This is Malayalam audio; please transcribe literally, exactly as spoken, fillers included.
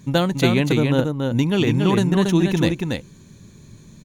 എന്താണ് ചെയ്യേണ്ടതെന്ന് നിങ്ങൾ എന്നോട് എന്തിനാ ചോദിക്കുന്നേ?